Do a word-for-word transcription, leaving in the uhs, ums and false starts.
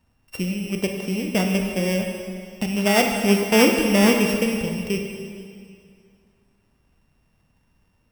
King with the keen down the fair, and lad whose old man is contented.